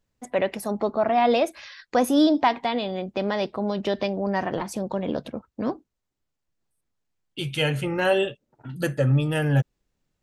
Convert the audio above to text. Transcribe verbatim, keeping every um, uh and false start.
pero que son poco reales, pues sí impactan en el tema de cómo yo tengo una relación con el otro, ¿no? Y que al final determinan la